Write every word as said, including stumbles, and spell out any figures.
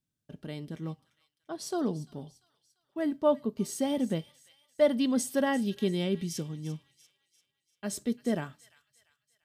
per prenderlo, ma solo un po', quel poco che serve per dimostrargli che ne hai bisogno. Aspetterà.